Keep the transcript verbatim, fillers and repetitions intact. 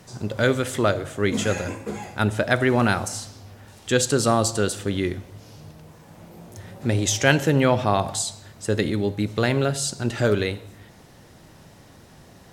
and overflow for each other and for everyone else, just as ours does for you. May he strengthen your hearts so that you will be blameless and holy